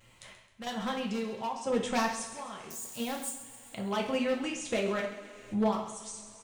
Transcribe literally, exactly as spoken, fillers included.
That honeydew also attracts flies, ants, and likely your least favorite, wasps.